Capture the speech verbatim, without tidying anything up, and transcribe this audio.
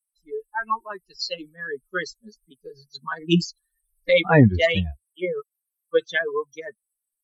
I don't like to say Merry Christmas because it's my least favorite day of the year, which I will get